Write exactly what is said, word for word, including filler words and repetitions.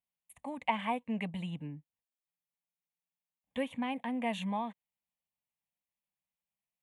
gut erhalten geblieben. Durch mein Engagement